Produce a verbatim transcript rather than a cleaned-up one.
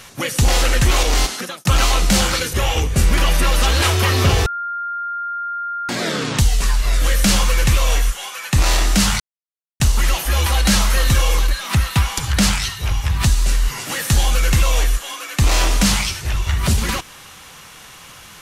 We're swarming the globe, cause I'm trying to unfold and it's gold. We got flows like lock and load. We're swarming the globe. We got flows like lock and load. We're swarming the globe. We got